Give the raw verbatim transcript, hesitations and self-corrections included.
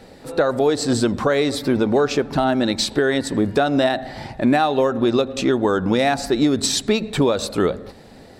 Lift our voices in praise through the worship time and experience. We've done that. And now, Lord, we look to your word and we ask that you would speak to us through it.